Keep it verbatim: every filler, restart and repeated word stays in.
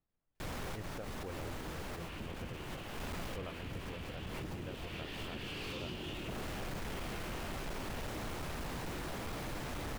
Esta fue la última opción que no se realizó. Solamente fue transmitida por la zona emisora.